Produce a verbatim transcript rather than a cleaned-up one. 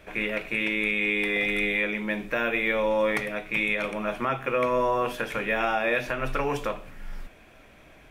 Aquí, aquí el inventario y aquí algunas macros, eso ya es a nuestro gusto.